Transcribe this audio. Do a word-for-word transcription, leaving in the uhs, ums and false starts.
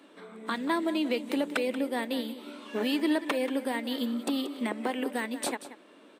అన్నామని వ్యక్తుల పేర్లు గాని, వీధుల పేర్లు గాని, ఇంటి నెంబర్లు గాని చెప్ప